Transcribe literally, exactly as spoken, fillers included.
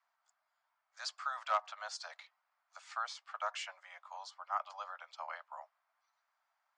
This proved optimistic. The first production vehicles were not delivered until April.